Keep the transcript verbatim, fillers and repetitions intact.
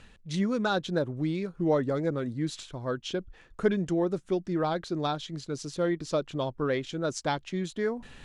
Do you imagine that we, who are young and unused to hardship, could endure the filthy rags and lashings necessary to such an operation as statues do?